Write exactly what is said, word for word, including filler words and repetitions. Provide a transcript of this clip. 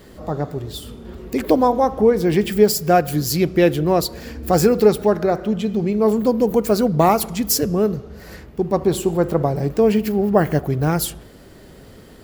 pagar por isso. Tem que tomar alguma coisa. A gente vê a cidade vizinha, perto de nós, fazendo o transporte gratuito de domingo. Nós não estamos dando conta de fazer o básico dia de semana para a pessoa que vai trabalhar. Então a gente vai marcar com o Inácio.